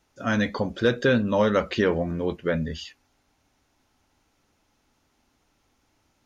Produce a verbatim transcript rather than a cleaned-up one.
Eine komplette Neulackierung notwendig.